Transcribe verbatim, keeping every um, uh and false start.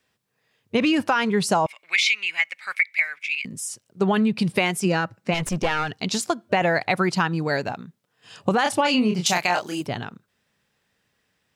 Maybe you find yourself wishing you had the perfect pair of jeans, the one you can fancy up, fancy down, and just look better every time you wear them. Well, that's why you need to check out Lee Denim.